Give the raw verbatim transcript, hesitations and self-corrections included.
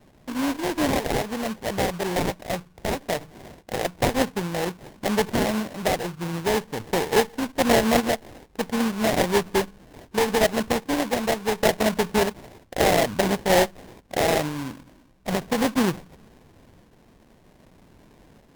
usually when an argument about the lack of process, uh, progress is made and the time that is being wasted. So एक चीज़ तो normal है कि teams में obviously लोग जब अपने पर्सनल एजेंडा जो कहते हैं तो फिर बहुत सारे एक्टिविटीज